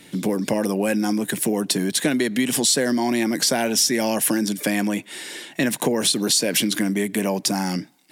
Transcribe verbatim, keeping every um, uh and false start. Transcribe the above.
important part of the wedding I'm looking forward to. It's going to be a beautiful ceremony. I'm excited to see all our friends and family. And, of course, the reception is going to be a good old time.